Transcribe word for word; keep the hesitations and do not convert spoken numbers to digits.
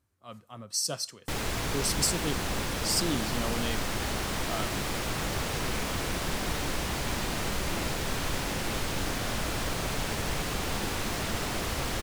I'm obsessed with. There's specific scenes, you know, when they uh,